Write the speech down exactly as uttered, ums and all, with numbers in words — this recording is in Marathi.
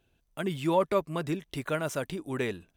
आणि युऑटॉप मधील ठिकाणासाठी उडेल.